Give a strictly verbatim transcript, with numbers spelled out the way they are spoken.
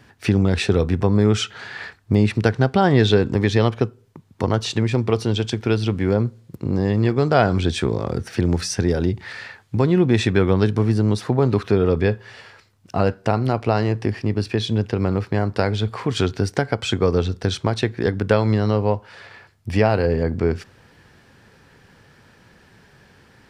filmu, jak się robi, bo my już mieliśmy tak na planie, że no wiesz, ja na przykład ponad siedemdziesiąt procent rzeczy, które zrobiłem, nie oglądałem w życiu filmów i seriali, bo nie lubię siebie oglądać, bo widzę mnóstwo błędów, które robię, ale tam na planie tych Niebezpiecznych Dżentelmenów miałem tak, że kurczę, że to jest taka przygoda, że też Maciek jakby dał mi na nowo wiarę jakby w